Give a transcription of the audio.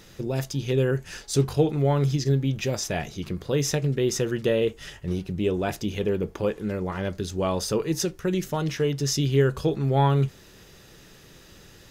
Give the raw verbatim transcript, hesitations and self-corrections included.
lefty hitter. So Kolten Wong, he's going to be just that. He can play second base every day, and he can be a lefty hitter to put in their lineup as well. So it's a pretty fun trade to see here. Kolten Wong,